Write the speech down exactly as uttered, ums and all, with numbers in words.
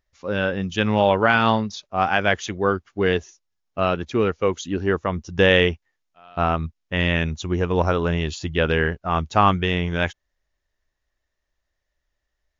uh, in general around. Uh, I've actually worked with uh, the two other folks that you'll hear from today. Um, and so we have a little head of lineage together. Um, Tom being the next